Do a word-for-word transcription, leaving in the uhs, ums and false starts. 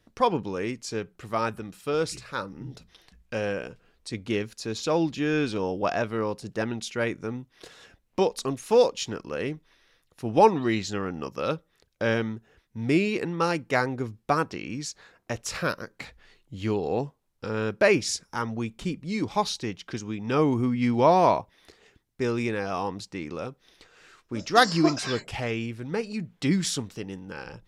probably to provide them first-hand uh, to give to soldiers or whatever, or to demonstrate them. But unfortunately, for one reason or another, um, me and my gang of baddies attack your uh, base, and we keep you hostage because we know who you are, billionaire arms dealer. We drag you into a cave and make you do something in there.